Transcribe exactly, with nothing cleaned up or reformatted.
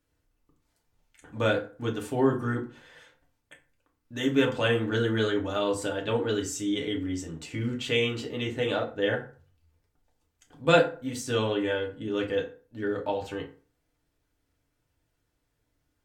But with the forward group, they've been playing really, really well, so I don't really see a reason to change anything up there. But you still, you know, you look at your alternate